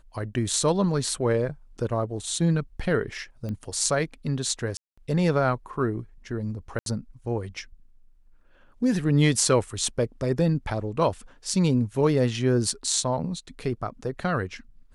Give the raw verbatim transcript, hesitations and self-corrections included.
I do solemnly swear that I will sooner perish than forsake in distress any of our crew during the present voyage." With renewed self-respect, they then paddled off, singing voyageurs' songs to keep up their courage.